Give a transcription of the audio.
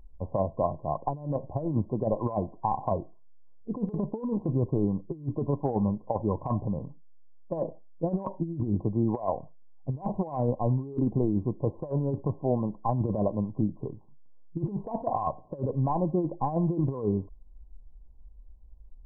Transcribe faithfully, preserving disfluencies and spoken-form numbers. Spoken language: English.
a first startup, and I'm at pains to get it right at Hope. Because the performance of your team is the performance of your company. But they're not easy to do well. And that's why I'm really pleased with Personio's performance and development features. You can set it up so that managers and employees